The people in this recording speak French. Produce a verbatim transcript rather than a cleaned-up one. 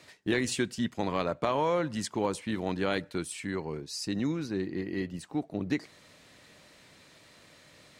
Éric Ciotti prendra la parole. Discours à suivre en direct sur CNews et, et, et discours qu'on déclenche.